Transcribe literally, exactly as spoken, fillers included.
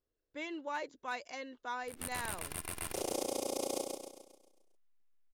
Bin white by N five now.